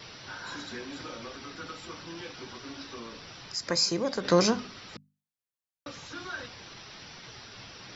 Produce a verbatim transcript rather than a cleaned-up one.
спасибо ты тоже